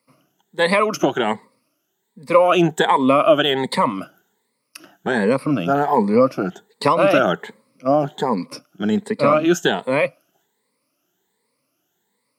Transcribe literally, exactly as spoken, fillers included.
Den här ordspråket då? Dra inte alla över en kam. Vad är det för någonting? Det har jag aldrig hört förut. Kant har jag hört. Ja, kant. Men inte kant. Ja, just det. Nej.